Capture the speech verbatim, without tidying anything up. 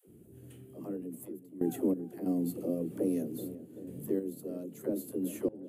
one hundred fifty or two hundred pounds of bands. There's uh, Treston Schultz.